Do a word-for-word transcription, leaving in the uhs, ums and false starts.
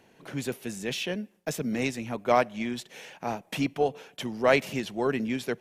who's a physician. That's amazing how God used uh, people to write his word and use their